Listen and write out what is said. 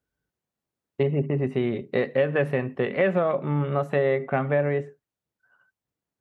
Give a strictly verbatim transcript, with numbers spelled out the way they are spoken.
Sí, sí, sí, sí, sí, e- es decente. Eso, mm, no sé, Cranberries.